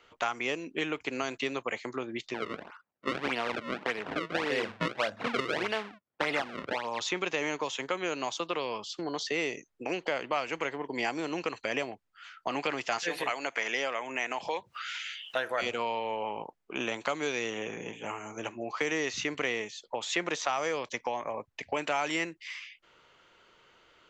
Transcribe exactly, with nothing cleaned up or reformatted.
también es lo que no entiendo, por ejemplo, viste, de los dominadores de mujeres. Eh, terminan peleando, o siempre terminan cosas. En cambio, nosotros somos, no sé, nunca, va, yo por ejemplo con mis amigos nunca nos peleamos, o nunca nos distanciamos sí, sí. por alguna pelea o algún enojo. Tal cual. Pero en cambio de, de, la, de las mujeres siempre, o siempre sabe, o te, o te cuenta alguien